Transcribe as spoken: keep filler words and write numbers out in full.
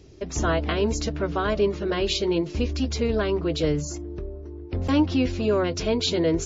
website aims to provide information in fifty-two languages. Thank you for your attention and